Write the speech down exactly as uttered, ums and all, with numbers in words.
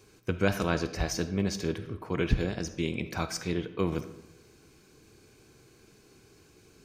The breathalyzer test administered recorded her as being intoxicated over the